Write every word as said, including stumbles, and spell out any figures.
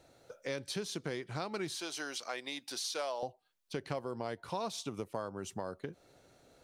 anticipate how many scissors I need to sell to cover my cost of the farmer's market,